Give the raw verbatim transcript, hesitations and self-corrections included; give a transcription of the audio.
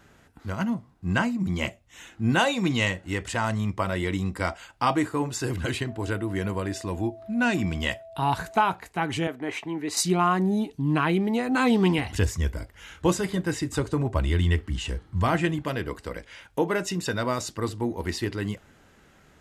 No ano, najmě. Najmě je přáním pana Jelínka, abychom se v našem pořadu věnovali slovu najmě. Ach tak, takže v dnešním vysílání najmě, najmě. Přesně tak. Poslechněte si, co k tomu pan Jelínek píše. Vážený pane doktore, obracím se na vás s prosbou o vysvětlení.